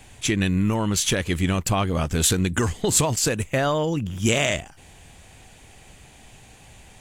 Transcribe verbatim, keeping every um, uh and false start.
an enormous check if you don't talk about this. And the girls all said, hell yeah.